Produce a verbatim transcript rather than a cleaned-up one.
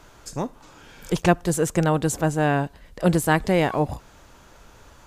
Ne? Ich glaube, das ist genau das, was er, und das sagt er ja auch